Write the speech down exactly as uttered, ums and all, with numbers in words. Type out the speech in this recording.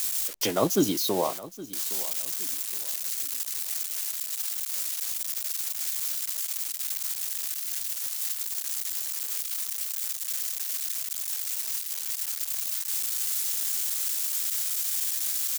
只能自己做，能自己做，能自己做，能自己做。